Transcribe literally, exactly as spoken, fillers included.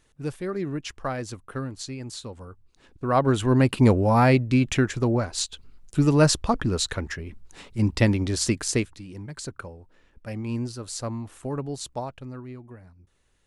With a fairly rich prize of currency and silver, the robbers were making a wide detour to the west, through the less populous country, intending to seek safety in Mexico by means of some fordable spot on the Rio Grande.